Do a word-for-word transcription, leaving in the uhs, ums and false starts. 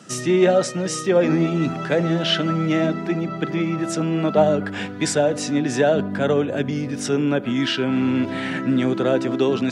Ясности войны, конечно, нет и не предвидится, но так писать нельзя, король обидится, напишем, не утратив должность.